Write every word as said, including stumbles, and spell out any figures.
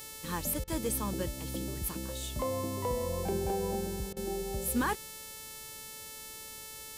نهار ستة ديسمبر ألفين وتسعطاش. سمارت